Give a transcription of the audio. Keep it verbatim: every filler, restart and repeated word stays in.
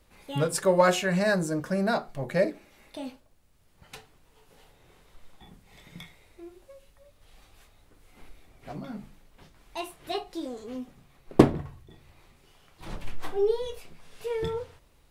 Yeah. Let's go wash your hands and clean up, okay? Okay. Come on. It's sticking. We need to